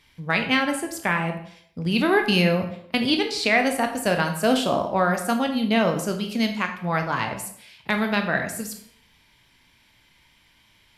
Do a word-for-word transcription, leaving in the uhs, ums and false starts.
right now to subscribe, leave a review, and even share this episode on social or someone you know so we can impact more lives. And remember, subscribe.